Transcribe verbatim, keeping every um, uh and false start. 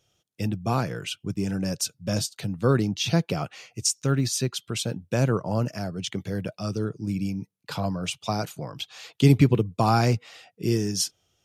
into buyers with the internet's best converting checkout. It's thirty-six percent better on average compared to other leading commerce platforms. Getting people to buy is